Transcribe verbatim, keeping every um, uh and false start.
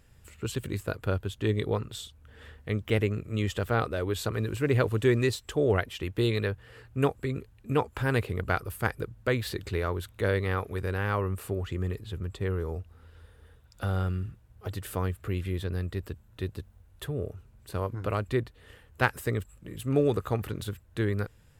specifically for that purpose, doing it once and getting new stuff out there was something that was really helpful. Doing this tour, actually, being in a not being not panicking about the fact that basically I was going out with an hour and forty minutes of material. Um, I did five previews and then did the did the tour. So, I, mm. but I did that thing of it's more the confidence of doing that